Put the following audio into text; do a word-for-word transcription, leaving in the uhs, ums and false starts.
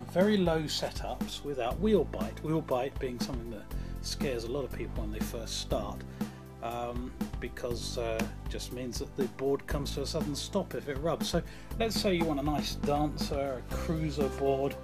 Very low setups without wheel bite. Wheel bite being something that scares a lot of people when they first start, um, because uh, it just means that the board comes to a sudden stop if it rubs. So let's say you want a nice dancer, a cruiser board,